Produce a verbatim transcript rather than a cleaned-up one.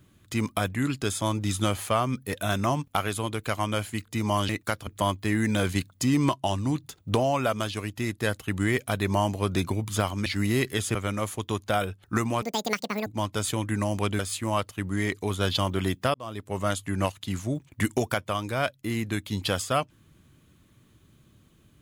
victimes adultes, cent dix-neuf femmes et un homme, à raison de quarante-neuf victimes en quatre-vingt-et-une victimes en août, dont la majorité était attribuée à des membres des groupes armés juillet et c'est vingt-neuf au total. Le mois d'août a été marqué par une augmentation du nombre de actions attribuées aux agents de l'État dans les provinces du Nord Kivu, du Haut-Katanga et de Kinshasa.